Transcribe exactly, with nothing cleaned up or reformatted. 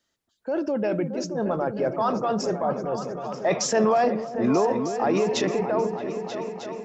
कर दो डेबिट, किसने मना किया? कौन कौन से पार्टनर्स हैं? एक्स एंड वाई, लो आइए चेक इट आउट।